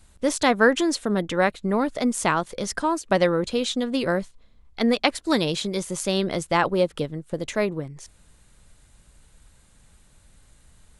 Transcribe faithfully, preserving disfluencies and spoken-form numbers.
This divergence from a direct north and south is caused by the rotation of the Earth, and the explanation is the same as that we have given for the trade winds.